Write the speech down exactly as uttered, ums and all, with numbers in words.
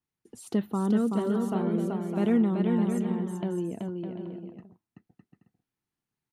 Stefano Belisari, better known as Elio.